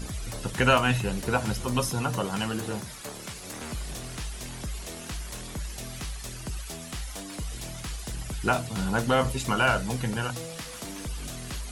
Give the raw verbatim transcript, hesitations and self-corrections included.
طب كده ماشي، يعني كده هنصطاد بس هناك ولا هنعمل ايه تاني؟ لا هناك بقى مفيش ملاعب ممكن نلعب.